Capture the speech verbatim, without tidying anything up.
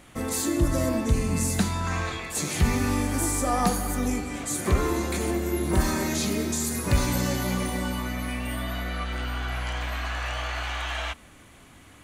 To their knees, to hear the softly spoken magic spell.